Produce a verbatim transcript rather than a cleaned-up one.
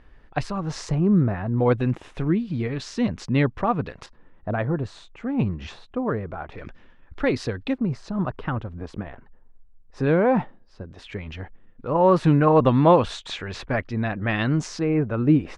I saw the same man more than three years since, near Providence, and I heard a strange story about him. Pray, sir, give me some account of this man." "Sir," said the stranger, "those who know the most respecting that man say the least.